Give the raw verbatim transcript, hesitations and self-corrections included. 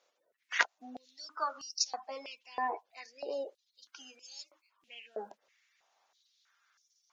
Munduko bi txapelketa herrikideen beroa.